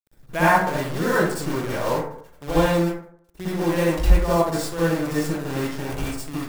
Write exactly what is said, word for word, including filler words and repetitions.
back a year or two ago when people were getting kicked off for spreading disinformation and hate speech